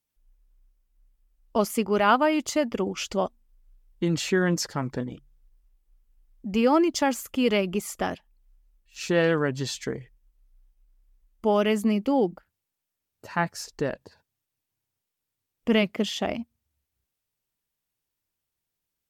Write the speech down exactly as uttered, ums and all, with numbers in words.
Osiguravajuće društvo. Insurance company. Dioničarski registar. Share registry. Porezni dug. Tax debt. Prekršaj.